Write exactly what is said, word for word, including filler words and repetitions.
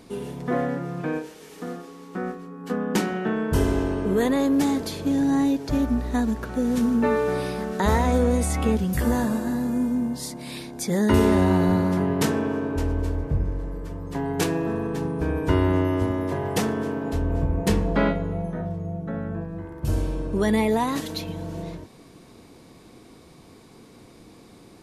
When I met you, I didn't have a clue. I was getting close to you. When I left you,